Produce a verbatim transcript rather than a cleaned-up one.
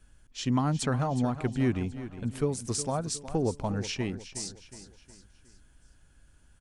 She minds her helm like a beauty, and feels the slightest pull upon her sheets.